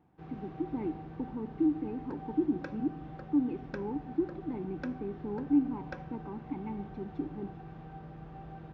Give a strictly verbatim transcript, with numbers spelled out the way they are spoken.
Việc thúc đẩy phục hồi kinh tế hậu Covid mười chín, công nghệ số giúp thúc đẩy nền kinh tế số linh hoạt và có khả năng chống chịu hơn.